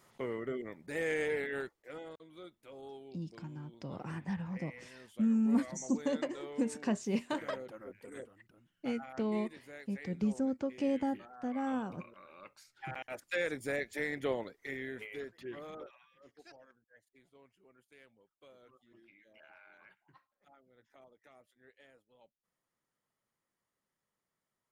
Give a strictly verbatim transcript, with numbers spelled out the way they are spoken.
There comes a toll いいかなと。あ、なるほど。うん、難しい。えっと、えっと、リゾート系だったら、I said exact change on it. Here's the part of the vaccines. Don't you understand? Well, fuck you. I'm going to call the cops on your ass. Well,